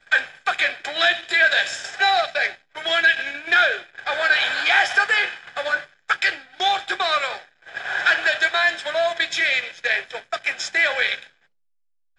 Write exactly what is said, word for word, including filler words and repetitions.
and fucking plenty of this. Another thing, we want it now. I want it yesterday. I want fucking more tomorrow. And the demands will all be changed then, so fucking stay awake.